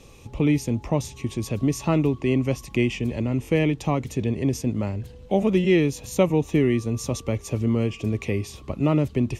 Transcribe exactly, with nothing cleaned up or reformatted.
Police and prosecutors have mishandled the investigation and unfairly targeted an innocent man. Over the years, several theories and suspects have emerged in the case, but none have been definitive.